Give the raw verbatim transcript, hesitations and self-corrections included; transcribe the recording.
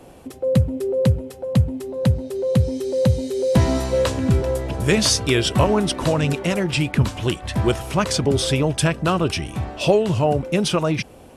This is Owens Corning Energy Complete with flexible seal technology, whole home insulation.